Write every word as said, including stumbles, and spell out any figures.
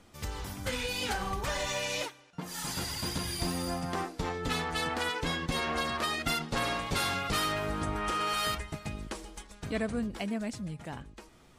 여러분 안녕하십니까?